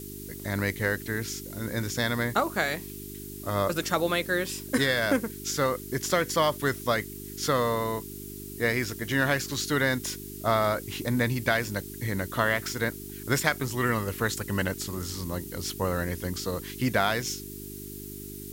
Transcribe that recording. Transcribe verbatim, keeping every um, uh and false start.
anime characters in, in this anime. Okay. Uh, the troublemakers. Yeah. So it starts off with like, so yeah, he's like a junior high school student, uh, and then he dies in a in a car accident. This happens literally in the first like a minute, so this isn't like a spoiler or anything. So he dies.